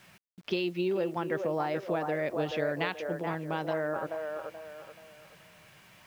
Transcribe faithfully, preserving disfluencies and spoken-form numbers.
gave you a wonderful life, whether it was your natural born mother or